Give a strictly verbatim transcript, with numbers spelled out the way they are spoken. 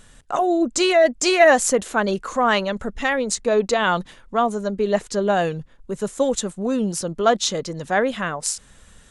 "Oh, dear, dear," said Fanny, crying and preparing to go down rather than be left alone, with the thought of wounds and bloodshed in the very house.